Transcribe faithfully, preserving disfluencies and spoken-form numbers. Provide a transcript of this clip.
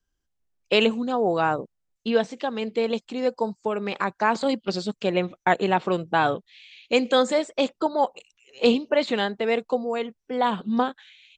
Él es un abogado y básicamente él escribe conforme a casos y procesos que él, en- a- él ha afrontado. Entonces es como, es impresionante ver cómo él plasma